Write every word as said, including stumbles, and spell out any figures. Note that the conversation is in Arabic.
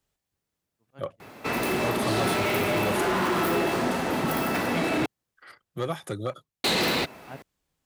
لا، تفكر. اه تخلصها تخلصها. براحتك بقى.